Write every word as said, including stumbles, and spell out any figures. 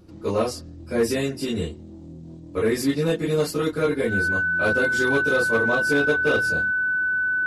Класс «Хозяин теней». Произведена перенастройка организма, а также его трансформация и адаптация.